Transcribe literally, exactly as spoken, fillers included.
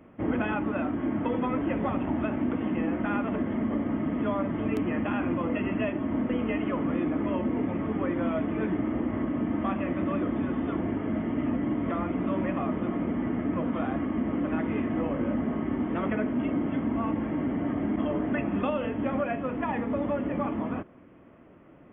为大家做的东方欠卦讨论，这一年大家都很辛苦，希望新的一年大家能够在在在这一年里，我们也能够共同度过一个新的旅途，发现更多有趣的事物，将更多美好的事物做出来，传达给所有人。然后跟他进进啊，哦，被指导的人将会来做下一个东方欠卦讨论。